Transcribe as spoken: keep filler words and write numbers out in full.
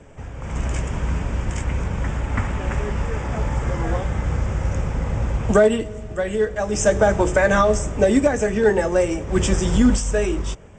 Right here, right here, Ellie Seckbach with Fan House. Now you guys are here in L A, which is a huge stage.